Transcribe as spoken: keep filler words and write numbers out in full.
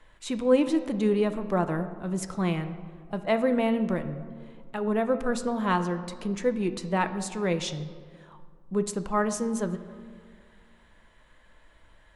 She believed it the duty of her brother, of his clan, of every man in Britain, at whatever personal hazard, to contribute to that restoration which the partisans of the